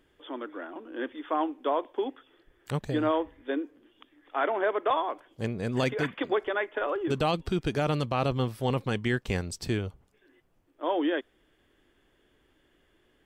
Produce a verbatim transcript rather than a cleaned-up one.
on the ground, and if you found dog poop, okay, you know, then I don't have a dog. And and like, the, what can I tell you? The dog poop, it got on the bottom of one of my beer cans too. Oh yeah.